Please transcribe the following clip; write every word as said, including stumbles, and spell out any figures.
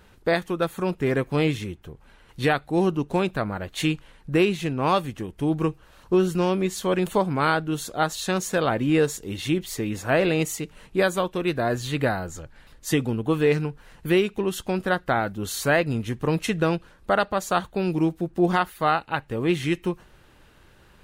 perto da fronteira com o Egito. De acordo com Itamaraty, desde nove de outubro, os nomes foram informados às chancelarias egípcia e israelense e às autoridades de Gaza. Segundo o governo, veículos contratados seguem de prontidão para passar com o grupo por Rafah até o Egito,